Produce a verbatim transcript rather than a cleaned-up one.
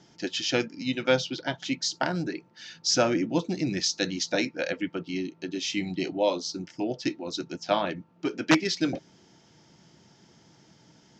to show that the universe was actually expanding. So it wasn't in this steady state that everybody had assumed it was and thought it was at the time. But the biggest limit